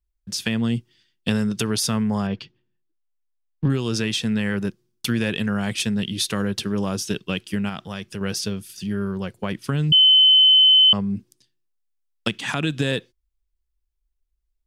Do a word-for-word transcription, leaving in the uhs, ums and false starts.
family, and then that there was some like realization there that through that interaction that you started to realize that like you're not like the rest of your like white friends. Um, like how did that